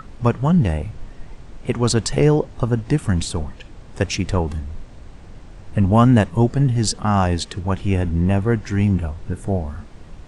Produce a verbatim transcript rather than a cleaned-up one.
But one day, it was a tale of a different sort that she told him, and one that opened his eyes to what he had never dreamed of before.